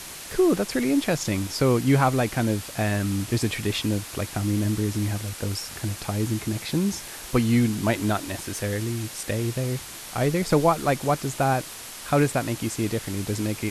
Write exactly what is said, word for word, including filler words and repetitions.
Cool, that's really interesting. So you have like kind of, um, there's a tradition of like family members and you have like those kind of ties and connections, but you might not necessarily stay there either. So what, like, what does that, how does that make you see it differently? Does it make it